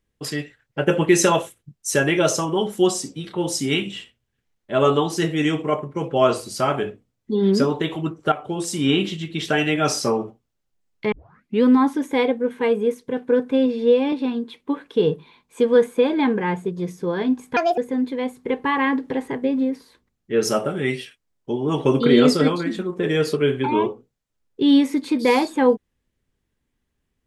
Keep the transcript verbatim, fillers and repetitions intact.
Sim. Até porque se ela, se a negação não fosse inconsciente, ela não serviria o próprio propósito, sabe? Você Sim. não tem como estar consciente de que está em negação. E o nosso cérebro faz isso para proteger a gente. Por quê? Se você lembrasse disso antes, talvez você não tivesse preparado para saber disso. Exatamente. Quando, não, quando E criança, eu isso te, realmente não teria sobrevivido. e isso te desse